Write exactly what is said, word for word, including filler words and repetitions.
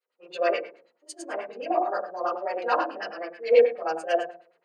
enjoy it. This is my video art blog where I document my creative process